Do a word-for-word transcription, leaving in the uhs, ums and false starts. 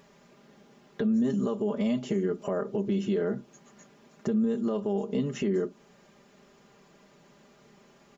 The mid-level anterior part will be here. The mid-level inferior